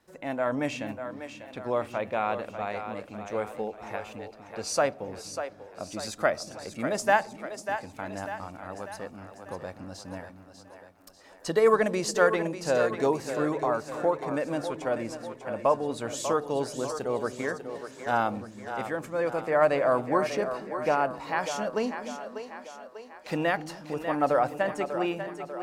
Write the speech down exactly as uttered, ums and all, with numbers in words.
and our mission to glorify God by making joyful, passionate disciples of Jesus Christ. If you missed that, you can find that on our website and go back and listen there. Today we're going to be starting to go through our core commitments, which are these kind of bubbles or circles listed over here. Um, if you're unfamiliar with what they are, they are worship God passionately, connect with one another authentically,